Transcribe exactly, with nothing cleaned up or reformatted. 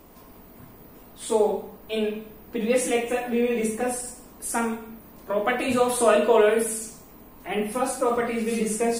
So in previous lecture we will discuss some properties of soil colloids, and first properties we discussed